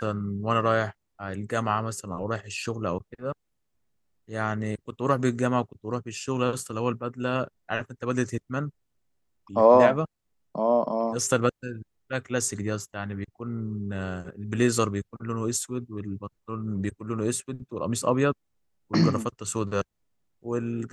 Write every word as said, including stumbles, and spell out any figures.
مثلا وانا رايح الجامعه مثلا او رايح الشغل او كده. يعني كنت بروح بالجامعه وكنت بروح بالشغل يا اسطى، اللي هو البدله، عارف انت بدله هيتمان اللي في اه اللعبه. اه اه يا اسطى البدله اللي كلاسيك دي يا اسطى، يعني بيكون آه، البليزر بيكون لونه اسود، والبنطلون بيكون لونه اسود، والقميص ابيض، والجرافته سوداء،